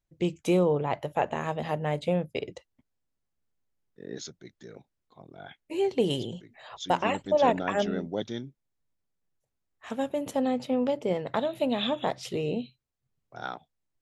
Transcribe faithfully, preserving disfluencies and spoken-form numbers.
a big deal, like the fact that I haven't had Nigerian food? It's a big deal, can't lie. Really? So but you've I been to like a Nigerian I'm... wedding? Have I been to a Nigerian wedding? I don't think I have actually. Wow.